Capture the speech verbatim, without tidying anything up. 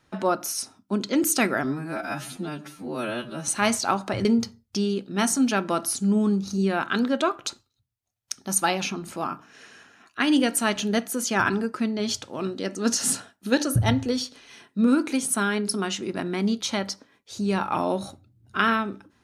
Bots und Instagram geöffnet wurde. Das heißt, auch bei sind die Messenger-Bots nun hier angedockt. Das war ja schon vor einiger Zeit, schon letztes Jahr angekündigt und jetzt wird es, wird es endlich möglich sein, zum Beispiel über ManyChat hier auch äh,